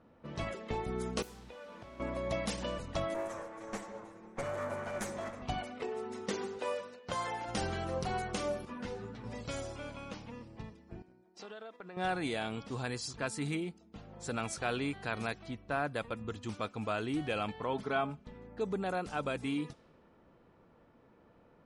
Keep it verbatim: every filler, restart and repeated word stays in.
Saudara pendengar yang Tuhan Yesus kasihi, senang sekali karena kita dapat berjumpa kembali dalam program Kebenaran Abadi